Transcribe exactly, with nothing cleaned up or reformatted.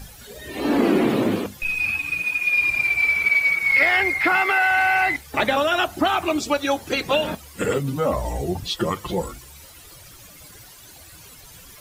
Incoming! I got a lot of problems with you people. And now, Scott Clark.